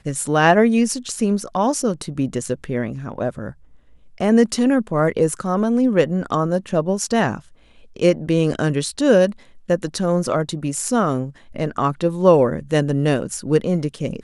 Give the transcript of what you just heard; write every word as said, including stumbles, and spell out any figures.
This latter usage seems also to be disappearing, however, and the tenor part is commonly written on the treble staff, it being understood that the tones are to be sung an octave lower than the notes would indicate.